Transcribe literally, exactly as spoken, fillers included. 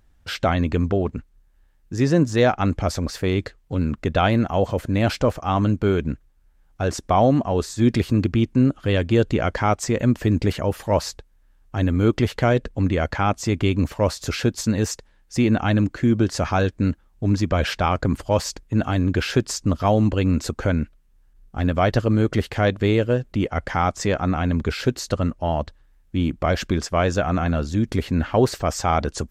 steinigem Boden. Sie sind sehr anpassungsfähig und gedeihen auch auf nährstoffarmen Böden. Als Baum aus südlichen Gebieten reagiert die Akazie empfindlich auf Frost. Eine Möglichkeit, um die Akazie gegen Frost zu schützen, ist, sie in einem Kübel zu halten, um sie bei starkem Frost in einen geschützten Raum bringen zu können. Eine weitere Möglichkeit wäre, die Akazie an einem geschützteren Ort, wie beispielsweise an einer südlichen Hausfassade, zu